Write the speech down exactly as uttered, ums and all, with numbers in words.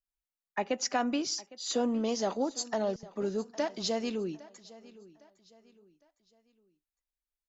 Aquests canvis són més aguts en el producte ja diluït.